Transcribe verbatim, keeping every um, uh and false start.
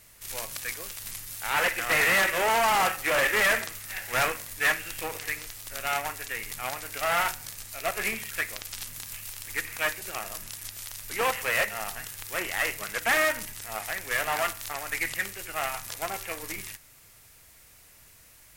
Varsågod. I like to say them. Oh, I enjoy them. Well, them's the sort of thing that I want to do. I want to draw a lot of these figures. I get Fred to draw them. You're Fred? Aye. Well, yeah, he's won the band. Aye, well, I want, I want to get him to draw one or two of these